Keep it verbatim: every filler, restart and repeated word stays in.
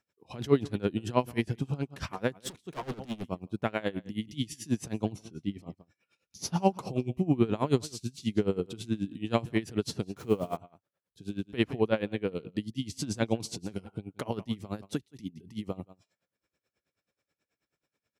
环球影城的云霄飞车就突然卡在最高的地方，就大概离地四三公尺的地方，超恐怖的。然后有十几个就是云霄飞车的乘客啊，就是被迫在那个离地四三公尺那个很高的地方，在最顶的地方，